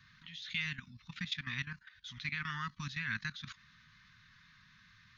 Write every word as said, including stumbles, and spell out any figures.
Industriels ou professionnels sont également imposés à la taxe foncière.